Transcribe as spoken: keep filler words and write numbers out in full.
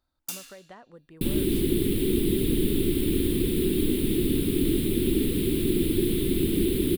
I'm afraid that would be worse.